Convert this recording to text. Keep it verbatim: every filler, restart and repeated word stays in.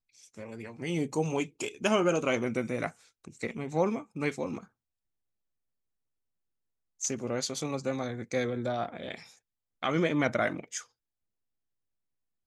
Pero Dios mío, ¿y cómo? ¿Y qué? Déjame ver otra vez, entendera. Porque no hay forma, no hay forma. Sí, pero esos son los temas que de verdad eh, a mí me, me atrae mucho.